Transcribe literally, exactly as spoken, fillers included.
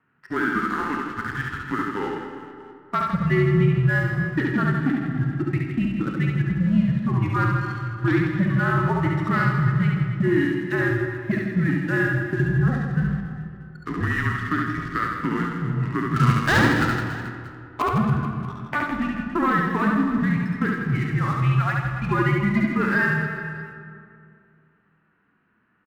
Wait, the comet split off. Possibly meaning that this kind of thing would be key to a thing that is talking about where you can learn what this grand thing is and get through it and the rest of it. Were you expecting that, boy? Oh, I can be surprised, but I didn't really expect it, you know what I mean? I can see why they did it, but uh,